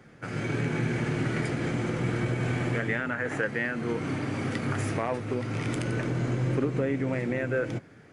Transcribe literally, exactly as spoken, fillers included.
Galeana recebendo asfalto, fruto aí de uma emenda